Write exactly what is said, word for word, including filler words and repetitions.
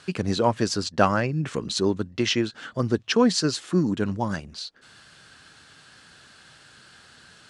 and his officers dined from silver dishes on the choicest food and wines.